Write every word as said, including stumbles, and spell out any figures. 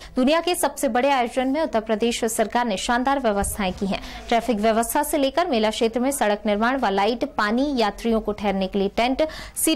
दुनिया के सबसे बड़े आयोजन में उत्तर प्रदेश सरकार ने शानदार व्यवस्थाएं की हैं। ट्रैफिक व्यवस्था से लेकर मेला क्षेत्र में सड़क निर्माण व लाइट, पानी, यात्रियों को ठहरने के लिए टेंट,